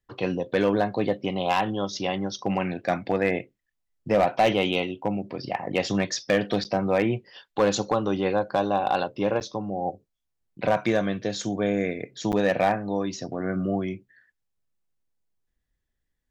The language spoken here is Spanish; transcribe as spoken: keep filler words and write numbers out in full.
porque el de pelo blanco ya tiene años y años como en el campo de, de batalla y él como pues ya, ya es un experto estando ahí. Por eso cuando llega acá a la, a la Tierra es como rápidamente sube, sube de rango y se vuelve muy...